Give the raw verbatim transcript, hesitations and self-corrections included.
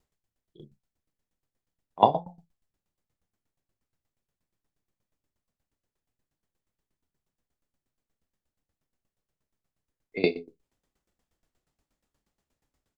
あ、ええ、